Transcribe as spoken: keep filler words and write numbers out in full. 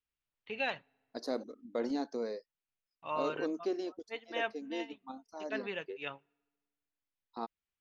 ठीक है। अच्छा, ब- बढ़िया तो है। और और उनके लिए कुछ नॉनवेज नहीं में अब रखेंगे मैं जो मांसाहारी चिकन भी रख होंगे? दिया हूँ। हाँ,